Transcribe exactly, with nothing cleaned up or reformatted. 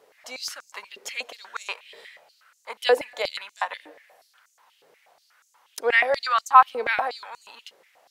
do something to take it away, it doesn't get any better. When I heard you all talking about how you only eat